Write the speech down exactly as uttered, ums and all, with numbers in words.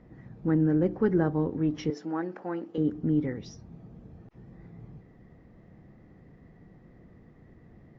when the liquid level reaches one point eight meters.